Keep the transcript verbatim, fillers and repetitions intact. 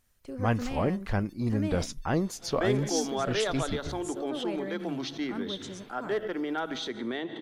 Mein Freund kann Ihnen das eins zu eins bestätigen.